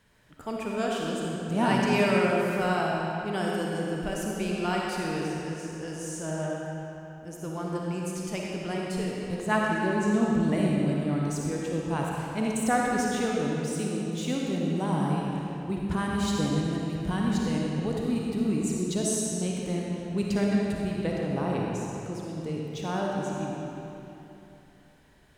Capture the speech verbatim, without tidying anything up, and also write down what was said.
Controversial, isn't it? Yeah. The idea of, uh, you know, the, the, the person being lied to is, is, is, uh, is the one that needs to take the blame too. Exactly. There is no blame when you're on the spiritual path. And it starts with children. You see, when children lie, we punish them. And when we punish them, what we do is we just make them, we turn them to be better liars. Because when the child is